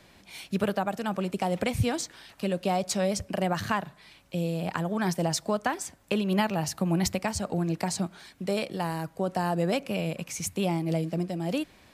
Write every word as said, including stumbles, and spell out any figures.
Y, por otra parte, una política de precios que lo que ha hecho es rebajar eh, algunas de las cuotas, eliminarlas, como en este caso o en el caso de la cuota bebé que existía en el Ayuntamiento de Madrid.